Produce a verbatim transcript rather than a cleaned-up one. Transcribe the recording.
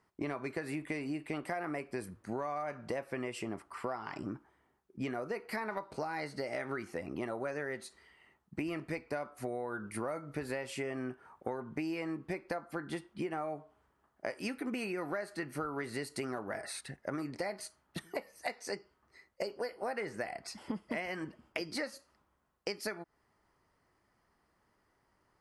You know, because you can, you can kind of make this broad definition of crime, you know, that kind of applies to everything, you know, whether it's being picked up for drug possession or being picked up for just, you know, uh, you can be arrested for resisting arrest. I mean, that's, that's a, a what is that? And it just, it's a